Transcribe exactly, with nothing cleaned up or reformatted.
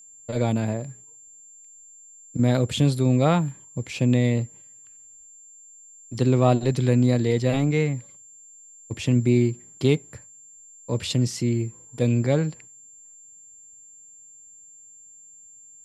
क्या गाना है? मैं ऑप्शंस दूंगा। ऑप्शन ए, दिल वाले दुल्हनिया ले जाएंगे। Option B, kick. Option C, दंगल।